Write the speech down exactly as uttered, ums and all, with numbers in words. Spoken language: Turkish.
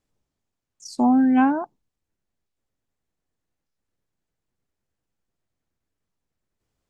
Sonra